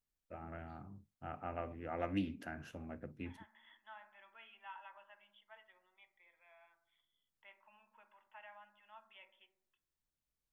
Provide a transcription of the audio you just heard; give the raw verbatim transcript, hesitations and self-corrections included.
a- a- alla, alla vita, insomma, capito? No, è vero, poi la, la cosa principale secondo me per, eh, per comunque portare avanti un hobby è che